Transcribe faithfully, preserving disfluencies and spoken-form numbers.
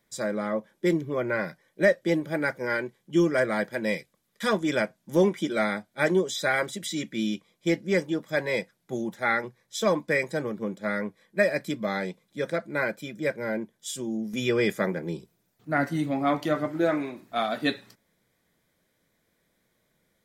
สายลาวเป็นหัวหน้าและเป็นพนักงานอยู่หลายๆแผนกท้าววิรัตวงศ์พิลาอายุสามสิบสี่ปีเฮ็ดเวียกอยู่แผนกปูทางซ่อมแปลงถนนหนทางได้อธิบายเกี่ยวกับหน้าที่เวียกงานสู่ วี โอ เอ ฟังดังนี้หน้าที่ของเฮาเกี่ยวกับเรื่องอ่าเฮ็ด